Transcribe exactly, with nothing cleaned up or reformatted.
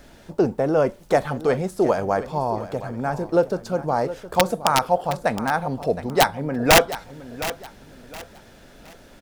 ตื่นเต้นเลยแกทำตัวให้สวยไว้พอแกทำหน้าเลิศเชิดไว้เขาสปาเขาคอร์สแต่งหน้าทำผมทุกอย่างให้มันเลิศ